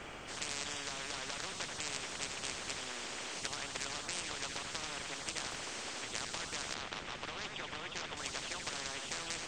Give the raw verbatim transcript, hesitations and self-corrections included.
Aprovecho, aprovecho la comunicación para agradecerles